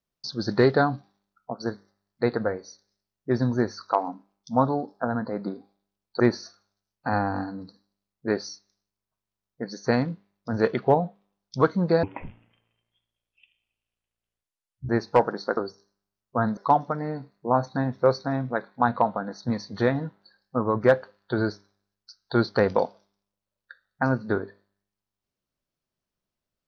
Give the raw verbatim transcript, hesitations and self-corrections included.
with the data of the database using this column, model element I D. So this and this is the same when they're equal. We can get these properties like this. When the company, last name, first name, like my company, Smith Jane, we will get to this to this table. And let's do it.